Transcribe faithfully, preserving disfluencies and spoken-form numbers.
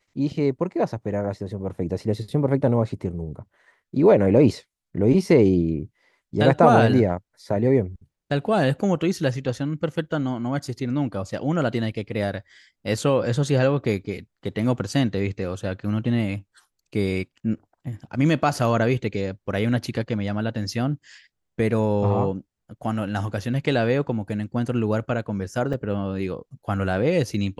Y dije, ¿por qué vas a esperar la situación perfecta? Si la situación perfecta no va a existir nunca. Y bueno, y lo hice. Lo hice y, y acá Tal estamos hoy en cual, día. Salió bien. tal cual. Es como tú dices, la situación perfecta no, no va a existir nunca. O sea, uno la tiene que crear. Eso, eso sí es algo que, que, que tengo presente, ¿viste? O sea, que uno tiene que... A mí me pasa ahora, ¿viste? Que por ahí hay una chica que me llama la atención, Ajá. pero cuando en las ocasiones que la veo como que no encuentro el lugar para conversar, de, pero digo, cuando la ve, sin